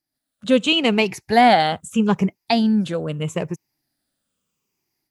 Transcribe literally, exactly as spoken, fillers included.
Georgina makes Blair seem like an angel in this episode.